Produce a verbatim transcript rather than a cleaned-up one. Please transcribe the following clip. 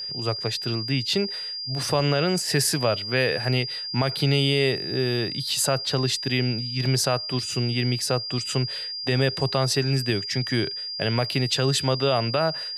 uzaklaştırıldığı için bu fanların sesi var ve hani makineyi iki saat çalıştırayım, yirmi saat dursun, yirmi iki saat dursun deme potansiyeliniz de yok. Çünkü hani makine çalışmadığı anda